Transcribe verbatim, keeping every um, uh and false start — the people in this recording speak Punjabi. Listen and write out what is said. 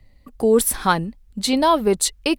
ਕੋਰਸ ਹਨ ਜਿਨ੍ਹਾਂ ਵਿੱਚ ਇੱਕ